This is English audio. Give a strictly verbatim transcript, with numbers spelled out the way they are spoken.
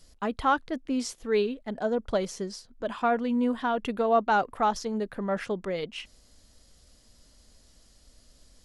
I talked at these three and other places, but hardly knew how to go about crossing the commercial bridge.